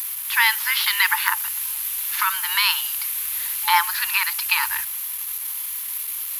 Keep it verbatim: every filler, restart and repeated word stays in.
Transition never happened from the maid, and we couldn't get it together.